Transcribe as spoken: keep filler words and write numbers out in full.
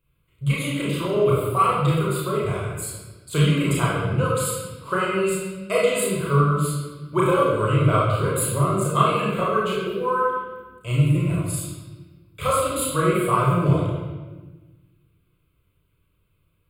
Gives you control with five different spray pads, so you can tackle nooks, crannies, edges, and curves without worrying about drips, runs, uneven coverage, or anything else. Custom Spray five in one.